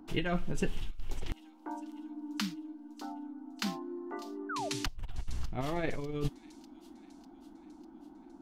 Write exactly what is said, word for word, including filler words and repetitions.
You know, that's it. Alright, we'll